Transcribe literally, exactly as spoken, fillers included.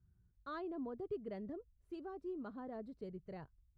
ఆయన మొదటి గ్రంథం శివాజీ మహారాజు చరిత్ర.